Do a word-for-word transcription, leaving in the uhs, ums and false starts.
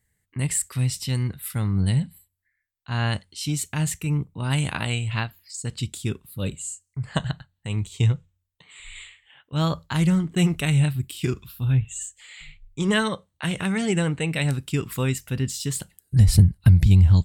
Next question from Liv. Uh, she's asking why I have such a cute voice. Thank you. Well, I don't think I have a cute voice. You know, I, I really don't think I have a cute voice, but it's just... Listen, I'm being held